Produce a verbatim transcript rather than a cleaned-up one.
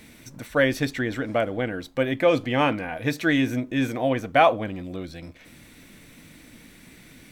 the phrase history is written by the winners, but it goes beyond that. History isn't isn't always about winning and losing.